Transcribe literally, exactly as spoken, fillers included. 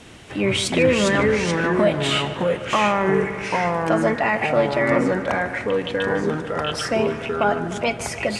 your steering wheel, which um doesn't actually turn, doesn't actually turn, say, but it's good.